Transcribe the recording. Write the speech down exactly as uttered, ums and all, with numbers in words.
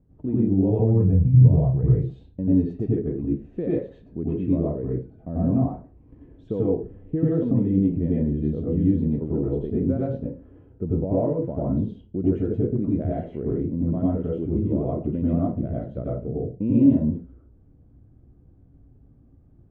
lower than H-lock rates and is typically fixed, which H-lock rates are not. So here are some of the unique advantages of using it for real estate investing. The borrowed funds, which are typically tax-free, in contrast with H-lock, which may not be tax deductible, and